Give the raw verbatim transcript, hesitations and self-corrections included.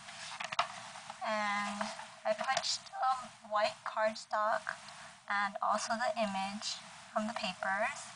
And I punched um, white cardstock and also the image from the papers.